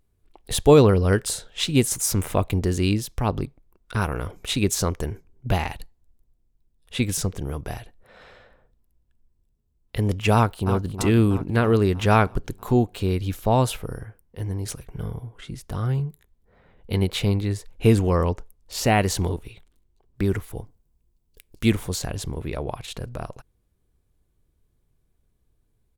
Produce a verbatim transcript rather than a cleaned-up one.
spoiler alerts, she gets some fucking disease. Probably, I don't know. She gets something bad. She gets something real bad. And the jock, you know, the dude, not really a jock, but the cool kid, he falls for her. And then he's like, no, she's dying. And it changes his world. Saddest movie. Beautiful. Beautiful, saddest movie I watched about.